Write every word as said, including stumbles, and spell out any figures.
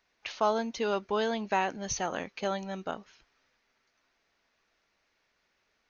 fall into a boiling vat in the cellar, killing them both.